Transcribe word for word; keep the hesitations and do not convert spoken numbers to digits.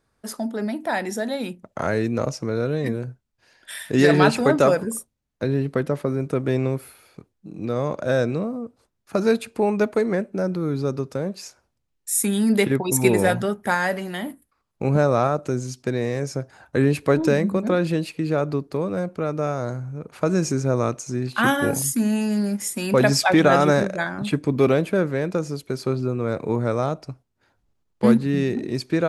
As complementares, olha aí. Aí, nossa, melhor ainda. E a Já gente matam pode estar, horas. a gente pode estar fazendo também no, não, é, no, fazer tipo um depoimento, né, dos adotantes. Sim, depois que eles Tipo, adotarem, né? um relato, as experiências. A gente pode até encontrar Uhum. gente que já adotou, né, pra dar, fazer esses relatos e, Ah, tipo, sim, sim, pode para ajudar a inspirar, né? divulgar. Tipo, durante o evento, essas pessoas dando o relato, pode Uhum. inspirar